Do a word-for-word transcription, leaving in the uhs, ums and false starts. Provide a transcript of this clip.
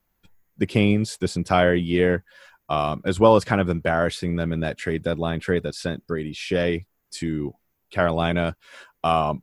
the Canes this entire year, um, as well as kind of embarrassing them in that trade deadline trade that sent Brady Shea to Carolina. Um,